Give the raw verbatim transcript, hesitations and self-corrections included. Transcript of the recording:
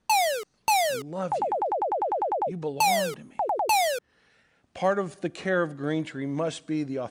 I love you. You belong to me. Part of the care of Green Tree must be the